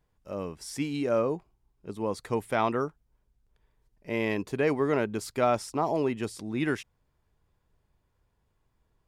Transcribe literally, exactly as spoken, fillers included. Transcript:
of C E O as well as co-founder. And today we're going to discuss not only just leadership,